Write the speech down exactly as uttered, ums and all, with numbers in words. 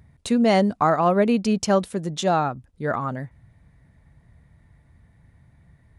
Two men are already detailed for the job, Your Honor.